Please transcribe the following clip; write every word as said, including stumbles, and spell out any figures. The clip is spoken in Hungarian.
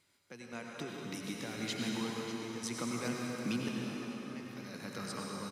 Pedig már több digitális megoldás létezik, amivel minden megfelelhet az adott